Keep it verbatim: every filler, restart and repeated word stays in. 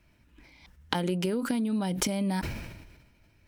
Aligeuka nyuma tena